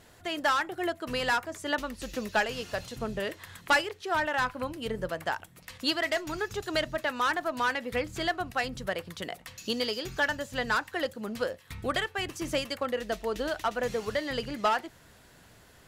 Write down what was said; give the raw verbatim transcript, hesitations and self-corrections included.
ஐந்து ஆண்டுகளுக்கு மேலாக சிலம்பம் சுற்றும் கலையை கற்றுக்கொண்டு பயிற்சியாளராகவும் இருந்து வந்தார். இவரிடம் முன்னூற்றுக்கும் மேற்பட்ட மாணவ மாணவிகள் சிலம்பம் பயின்று வருகின்றனர். இந்நிலையில் கடந்த சில நாட்களுக்கு முன்பு உடற்பயிற்சி செய்து கொண்டிருந்த போது அவரது உடல்நிலையில் பாதிப்பு